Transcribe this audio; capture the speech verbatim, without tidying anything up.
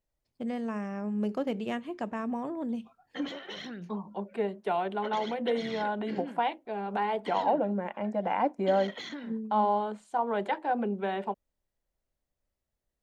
Cho nên là mình có thể đi ăn hết cả ba món luôn này. Ờ, ok, trời ơi, lâu lâu mới đi ờ, đi một phát ờ, ba chỗ rồi mà ăn cho đã chị ơi. Ừ. Ờ, xong rồi chắc ờ, mình về phòng